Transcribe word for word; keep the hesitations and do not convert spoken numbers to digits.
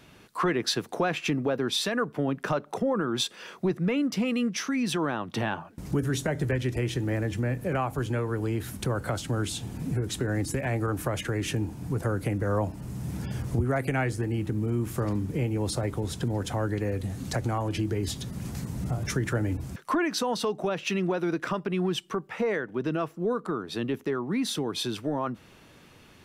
Critics have questioned whether CenterPoint cut corners with maintaining trees around town. With respect to vegetation management, it offers no relief to our customers who experience the anger and frustration with Hurricane Beryl. We recognize the need to move from annual cycles to more targeted, technology-based uh, tree trimming. Critics also questioning whether the company was prepared with enough workers and if their resources were on